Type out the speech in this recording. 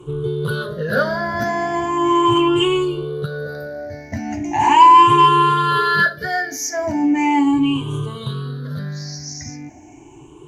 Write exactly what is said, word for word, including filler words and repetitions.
Lonely, I've been so many things.